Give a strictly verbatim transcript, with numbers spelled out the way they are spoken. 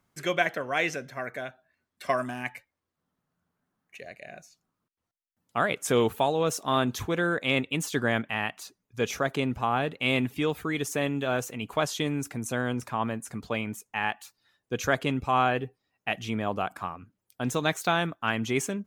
Let's go back to Ryza, Tarka. Tarmac. Jackass. All right, so follow us on Twitter and Instagram at The Trek In Pod, and feel free to send us any questions, concerns, comments, complaints at The Trek In Pod at gmail dot com. Until next time, I'm Jason.